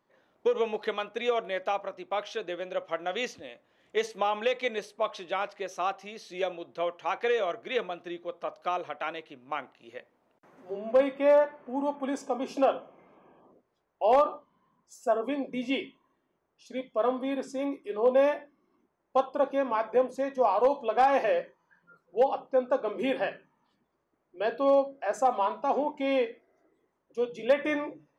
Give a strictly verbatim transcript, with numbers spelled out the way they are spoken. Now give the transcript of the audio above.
पूर्व मुख्यमंत्री और नेता प्रतिपक्ष देवेंद्र फडणवीस ने इस मामले की निष्पक्ष जांच के साथ ही सीएम उद्धव ठाकरे और गृह मंत्री को तत्काल हटाने की मांग की है। मुंबई के पूर्व पुलिस कमिश्नर और सर्विंग डीजी श्री परमवीर सिंह, इन्होंने पत्र के माध्यम से जो आरोप लगाए हैं वो अत्यंत गंभीर है। मैं तो ऐसा मानता हूं कि जो जिलेटिन